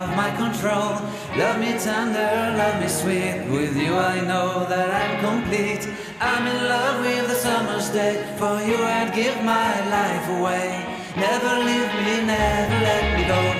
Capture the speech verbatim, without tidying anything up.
My control, love me tender, love me sweet. With you I know that I'm complete. I'm in love with the summer's day. For you I'd give my life away. Never leave me, never let me go.